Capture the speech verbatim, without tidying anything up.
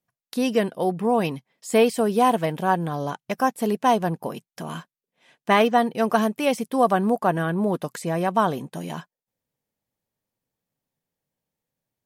Keegan O'Brien seisoi järven rannalla ja katseli päivän koittoa. Päivän, jonka hän tiesi tuovan mukanaan muutoksia ja valintoja.